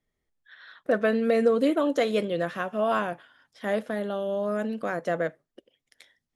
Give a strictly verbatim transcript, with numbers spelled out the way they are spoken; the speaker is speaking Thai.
แต่เป็นเมนูที่ต้องใจเย็นอยู่นะคะ เพราะว่าใช้ไฟร้อนกว่าจะแบบ